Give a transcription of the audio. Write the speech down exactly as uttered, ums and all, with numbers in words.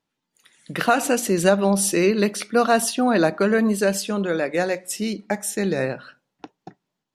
Grâce à ces avancées, l'exploration et la colonisation de la galaxie accélèrent.